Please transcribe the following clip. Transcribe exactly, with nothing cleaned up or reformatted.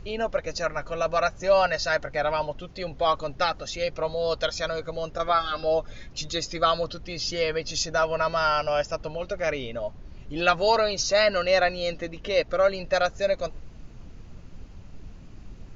perché c'era una collaborazione, sai, perché eravamo tutti un po' a contatto, sia i promoter sia noi che montavamo, ci gestivamo tutti insieme, ci si dava una mano, è stato molto carino. Il lavoro in sé non era niente di che, però l'interazione con